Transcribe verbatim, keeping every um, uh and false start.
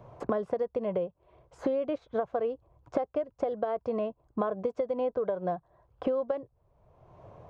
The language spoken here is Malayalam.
മത്സരത്തിനിടെ സ്വീഡിഷ് റഫറി ചക്കിർ ചെൽബാറ്റിനെ മർദ്ദിച്ചതിനെ തുടർന്ന് ക്യൂബൻ